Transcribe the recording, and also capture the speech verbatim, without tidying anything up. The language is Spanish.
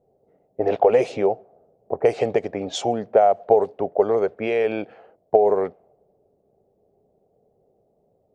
en el colegio, porque hay gente que te insulta por tu color de piel, por